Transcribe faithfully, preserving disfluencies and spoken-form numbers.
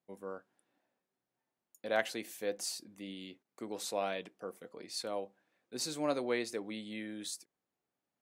over, it actually fits the Google slide perfectly. So this is one of the ways that we used